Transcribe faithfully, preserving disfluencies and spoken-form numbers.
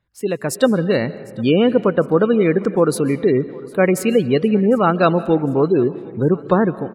சில கஸ்டமருங்க ஏகப்பட்ட புடவையை எடுத்து போட சொல்லிட்டு கடைசியில் எதையுமே வாங்காமல் போகும்போது வெறுப்பாக இருக்கும்.